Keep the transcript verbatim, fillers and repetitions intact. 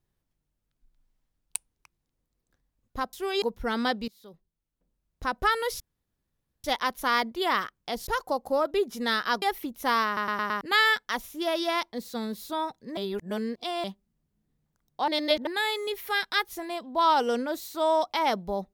Papa yi agoprama bi so. Papa no hyɛ atadeɛ a ɛsoro kɔkɔɔ bi gyina akonnwa fitaa na aseɛ yɛ nsonson na ɛyɛ. Ɔde ne nan nifa atene bɔɔlo no so rebɔ.